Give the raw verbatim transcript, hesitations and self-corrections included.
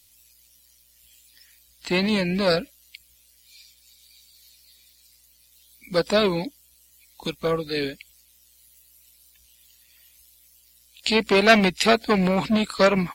તેની અંદર બતાવ્યું કૃપાળુ દેવે કે પેલા મિથ્યાત્વ મોહની કર્મ